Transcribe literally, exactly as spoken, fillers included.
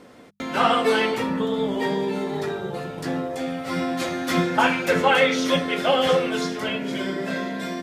And if I should become a stranger